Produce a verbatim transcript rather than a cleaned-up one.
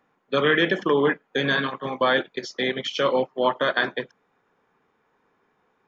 The radiator fluid in an automobile is a mixture of water and ethanol.